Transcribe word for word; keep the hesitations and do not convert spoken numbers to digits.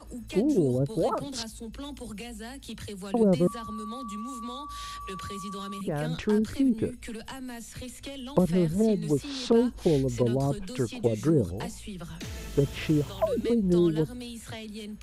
ou quatre jours pour répondre à son plan pour Gaza qui prévoit le désarmement du mouvement. Le président américain a prévenu que le Hamas risquait l'enfer s'il ne signait pas. C'est notre dossier du jour à suivre. Dans le même temps, l'armée israélienne